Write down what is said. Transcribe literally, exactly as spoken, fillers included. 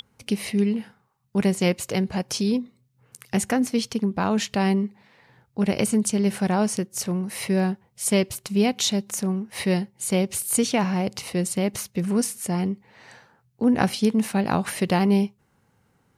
Gefühl oder Selbstempathie als ganz wichtigen Baustein oder essentielle Voraussetzung für Selbstwertschätzung, für Selbstsicherheit, für Selbstbewusstsein und auf jeden Fall auch für deine